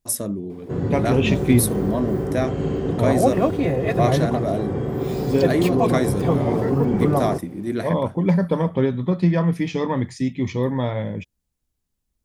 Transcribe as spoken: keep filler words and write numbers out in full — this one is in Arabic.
بصل بتاكل عيش ولحمه ودبس الفينو. رمان وبتاع اه اوكي وكايزر. اوكي ايه ده بعشق عادي انا بقى خالص. ال- زي الفينو ايوه برضه. الكايزر بتحاول بقى، كل دي كل بتاعتي، دي, دي اللي اه احبها. كل حاجه بتعملها بطريقه. دلوقتي يجي يعمل فيه شاورما مكسيكي وشاورما